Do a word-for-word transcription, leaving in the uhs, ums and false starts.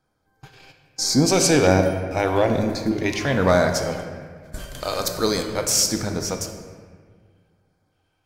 As soon as I say that, I run into a trainer by accident. Uh, that's brilliant. That's stupendous. That's